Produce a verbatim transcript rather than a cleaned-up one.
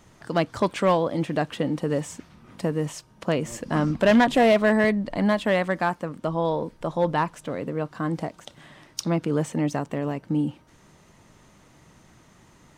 like cultural introduction to this to this place. Um, but I'm not sure I ever heard. I'm not sure I ever got the the whole the whole backstory, the real context. There might be listeners out there like me.